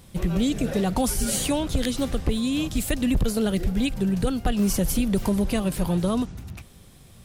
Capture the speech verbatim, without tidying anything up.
République, que la Constitution qui régit notre pays, qui fait de lui président de la République, ne lui donne pas l'initiative de convoquer un référendum.